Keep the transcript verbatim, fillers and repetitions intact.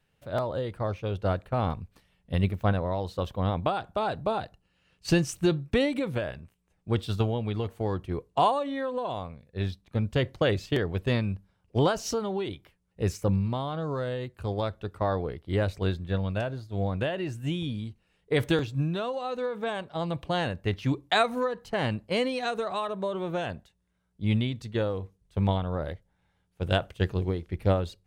L A car shows dot com, and you can find out where all the stuff's going on. But, but, but, since the big event, which is the one we look forward to all year long, is going to take place here within less than a week, it's the Monterey Collector Car Week. Yes, ladies and gentlemen, that is the one. That is the, if there's no other event on the planet that you ever attend, any other automotive event, you need to go to Monterey for that particular week, because